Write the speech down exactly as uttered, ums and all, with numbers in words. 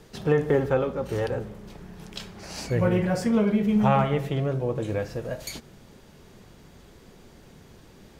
Split tell fellow का pair है, बड़ी एग्रेसिव लग रही है फीमेल। हाँ ये फीमेल बहुत एग्रेसिव है।